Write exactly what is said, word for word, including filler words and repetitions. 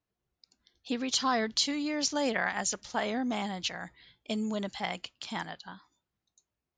He retired two years later as a player-manager in Winnipeg, Canada.